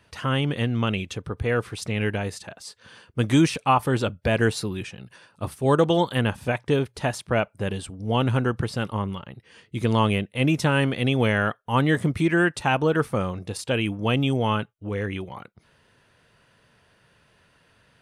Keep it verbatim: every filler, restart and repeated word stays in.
time and money to prepare for standardized tests. Magoosh offers a better solution, affordable and effective test prep that is one hundred percent online. You can log in anytime, anywhere, on your computer, tablet, or phone to study when you want, where you want.